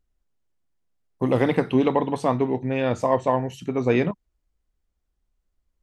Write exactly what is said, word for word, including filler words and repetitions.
كل الاغاني كانت طويله برضو، مثلا عندهم اغنيه ساعه وساعه ونص كده زينا.